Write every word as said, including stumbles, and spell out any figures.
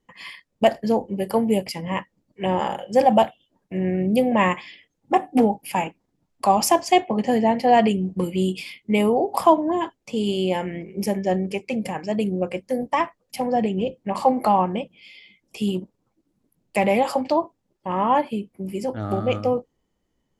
bận rộn với công việc chẳng hạn, ờ, rất là bận. Ừm, nhưng mà bắt buộc phải có sắp xếp một cái thời gian cho gia đình, bởi vì nếu không á, thì ừm, dần dần cái tình cảm gia đình và cái tương tác trong gia đình ấy nó không còn ấy, thì cái đấy là không tốt. Đó thì ví dụ bố mẹ Ờ, tôi